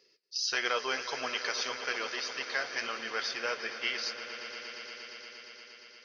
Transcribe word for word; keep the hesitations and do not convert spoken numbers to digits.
Se graduó en Comunicación Periodística en la Universidad de East.